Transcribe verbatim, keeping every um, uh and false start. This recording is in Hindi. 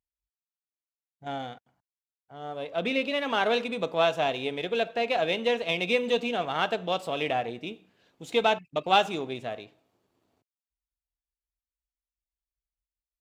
हाँ हाँ भाई, अभी लेकिन है ना मार्वल की भी बकवास आ रही है। मेरे को लगता है कि अवेंजर्स एंड गेम जो थी ना वहां तक बहुत सॉलिड आ रही थी, उसके बाद बकवास ही हो गई सारी।